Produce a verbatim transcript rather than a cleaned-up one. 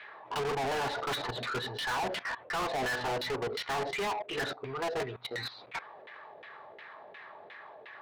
Alguna de les costes processals causades a la substància i les comunes de mitges.